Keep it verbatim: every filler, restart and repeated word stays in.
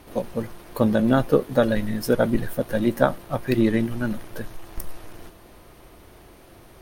Popolo, condannato dalla inesorabile fatalità a perire in una notte.